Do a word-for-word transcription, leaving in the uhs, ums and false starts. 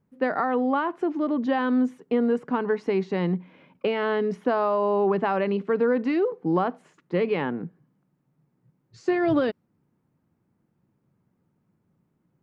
There are lots of little gems in this conversation, and so without any further ado, let's dig in. Sherilyn.